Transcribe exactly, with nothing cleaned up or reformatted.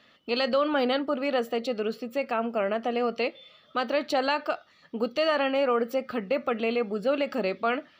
गेल्या दोन महिन्यांपूर्वी रस्त्याचे दुरुस्तीचे काम करण्यात आले होते, मात्र चलाक गुत्तेदाराने रोडचे खड्डे पडलेले बुजवले खरे, पण